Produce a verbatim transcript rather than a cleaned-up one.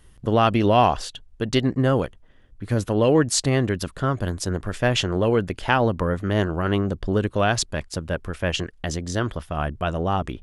The lobby lost, but didn't know it, because the lowered standards of competence in the profession lowered the caliber of men running the political aspects of that profession as exemplified by the lobby.